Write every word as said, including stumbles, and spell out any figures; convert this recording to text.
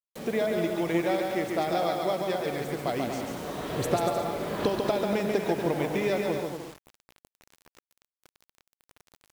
industria licorera que está a la vanguardia en este país. Está totalmente comprometida con